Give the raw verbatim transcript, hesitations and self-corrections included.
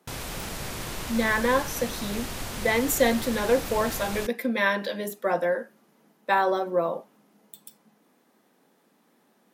Nana Sahib then sent another force under the command of his brother, Bala Rao.